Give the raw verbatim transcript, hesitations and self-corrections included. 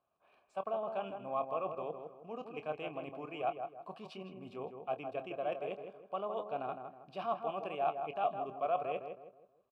ᱥᱟᱯᱲᱟᱣ ᱟᱠᱟᱱ ᱱᱚᱣᱟ ᱯᱚᱨᱚᱵᱽ ᱫᱚ ᱢᱩᱲᱩᱫ ᱞᱮᱠᱟᱛᱮ ᱢᱚᱱᱤᱯᱩᱨ ᱨᱮᱭᱟᱜ ᱠᱩᱠᱤ-ᱪᱤᱱ ᱢᱤᱡᱳ ᱟᱹᱫᱤᱢ ᱡᱟᱹᱛᱤ ᱫᱟᱨᱟᱭᱛᱮ ᱯᱟᱞᱟᱣᱚᱜ ᱠᱟᱱᱟ, ᱡᱟᱦᱟᱸ ᱯᱚᱱᱚᱛ ᱨᱮᱭᱟᱜ ᱮᱴᱟᱜ ᱢᱩᱲᱩᱫ ᱯᱚᱨᱚᱵᱽ ᱨᱮ